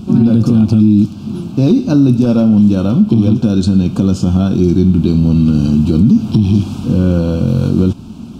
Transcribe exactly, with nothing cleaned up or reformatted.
d'accord tan eyyi Allah jarama on jarama ko weltare tan e kala saaha e rendude mon jonde wel